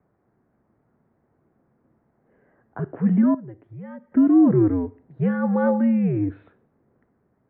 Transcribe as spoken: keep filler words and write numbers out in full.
Акуленок, я туруруру, я малыш.